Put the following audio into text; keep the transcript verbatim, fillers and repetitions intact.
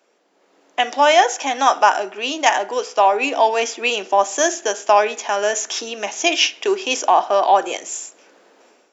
Employers cannot but agree that a good story always reinforces the storyteller's key message to his or her audience.